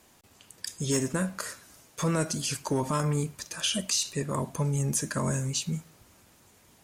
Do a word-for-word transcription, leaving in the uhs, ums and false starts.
"Jednak, ponad ich głowami ptaszek śpiewał pomiędzy gałęźmi."